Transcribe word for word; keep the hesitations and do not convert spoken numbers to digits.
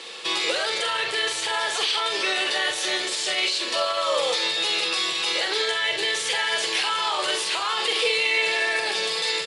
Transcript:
Well, darkness has a hunger that's insatiable, and lightness has a call that's hard to hear.